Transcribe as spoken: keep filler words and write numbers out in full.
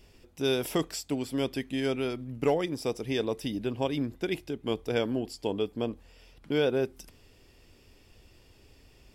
Fuxdo som jag tycker gör bra insatser hela tiden har inte riktigt mött det här motståndet, men nu är det ett